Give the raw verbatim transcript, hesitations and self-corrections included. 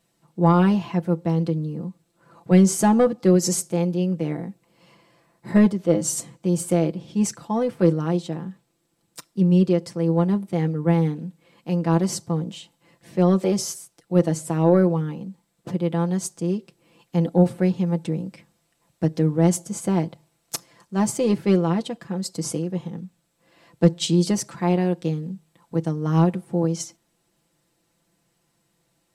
Why have you abandoned you?" When some of those standing there heard this, they said, "He's calling for Elijah." Immediately one of them ran and got a sponge, filled it with a sour wine, put it on a stick, and offered him a drink. But the rest said, "Let's see if Elijah comes to save him." But Jesus cried out again with a loud voice,